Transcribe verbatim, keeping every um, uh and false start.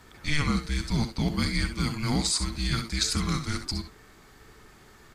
Életét a Tamegényben lehasonlítja tiszteletét tud.